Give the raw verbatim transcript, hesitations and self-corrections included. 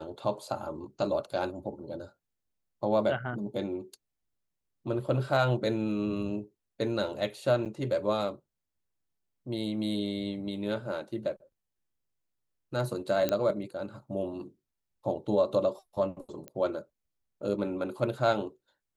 ท็อปสามตลอดกาลของผมเหมือนกันนะ เพราะว่าแบบอ่าฮะมันเป็น มันค่อนข้างเป็นเป็นหนังแอคชั่นที่แบบว่ามีมีมีเนื้อหาที่แบบน่าสนใจแล้วก็แบบมีการหักมุมของตัวตัวละครพอสมควรอ่ะเออมันมันค่อนข้าง